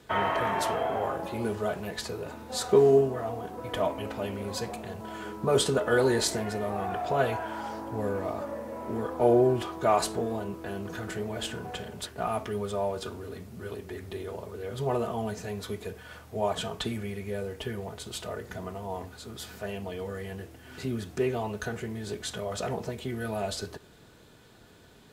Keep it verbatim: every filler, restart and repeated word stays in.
My parents were at work. He moved right next to the school where I went. He taught me to play music, and most of the earliest things that I learned to play were uh, were old gospel and, and country and western tunes. The Opry was always a really, really big deal over there. It was one of the only things we could watch on T V together too once it started coming on, because it was family oriented. He was big on the country music stars. I don't think he realized that